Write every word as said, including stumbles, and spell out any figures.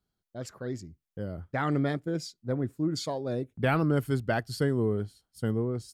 That's crazy. Yeah. Down to Memphis. Then we flew to Salt Lake. Down to Memphis, back to Saint Louis. Saint Louis,